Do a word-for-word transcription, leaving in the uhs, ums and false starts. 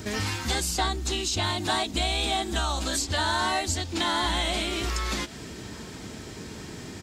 The sun to shine by day and all the stars at night.